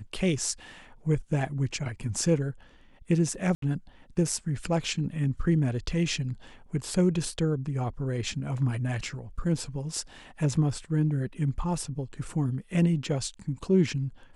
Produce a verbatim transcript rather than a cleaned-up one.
the case with that which I consider, it is evident this reflection and premeditation would so disturb the operation of my natural principles as must render it impossible to form any just conclusion